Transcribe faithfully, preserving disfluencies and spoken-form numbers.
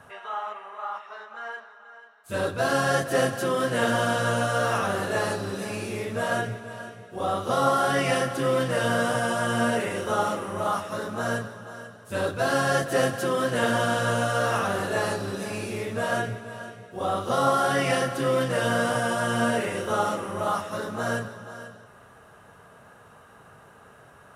ثباتتنا على الإيمان وغايتنا رضا الرحمن. ثباتتنا على الإيمان وغايتنا رضا الرحمن.